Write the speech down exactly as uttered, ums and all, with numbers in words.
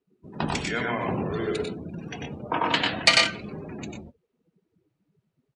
Yeah, man.